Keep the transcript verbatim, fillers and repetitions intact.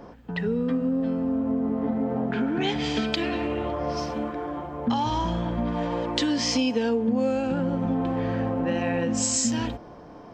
Two drifters off to see the world. There's such